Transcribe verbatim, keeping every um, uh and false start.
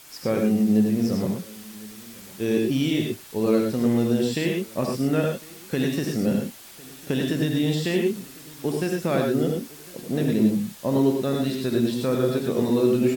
Skyline'i dinlediğin zaman e, iyi olarak tanımladığın şey aslında kalitesi mi? Kalite dediğin şey o ses kaydını ne bileyim analogdan dijitale, dijitalden tekrar analoğa dönüş